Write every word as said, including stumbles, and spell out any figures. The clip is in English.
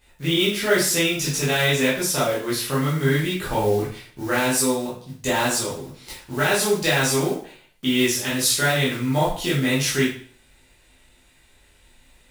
The intro scene to today's episode was from a movie called Razzle Dazzle. Razzle Dazzle is an Australian mockumentary